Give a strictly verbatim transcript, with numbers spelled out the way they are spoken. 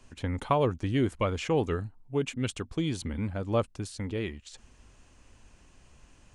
and collared the youth by the shoulder, which Mister Pleesman had left disengaged.